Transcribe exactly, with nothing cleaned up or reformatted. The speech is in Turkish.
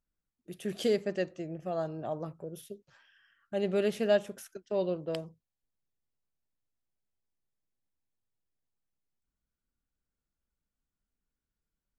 Bir Türkiye'yi fethettiğini falan, Allah korusun. Hani böyle şeyler çok sıkıntı olurdu.